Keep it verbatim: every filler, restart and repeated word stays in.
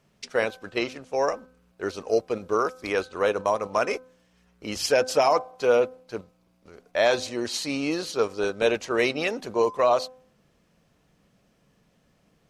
transportation for him. There's an open berth. He has the right amount of money. He sets out uh, to azure seas of the Mediterranean to go across